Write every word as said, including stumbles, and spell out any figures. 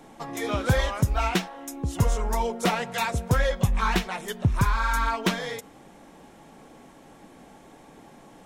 I'm getting laid tonight. Switch and roll tight, got sprayed by ice, and I hit the highway.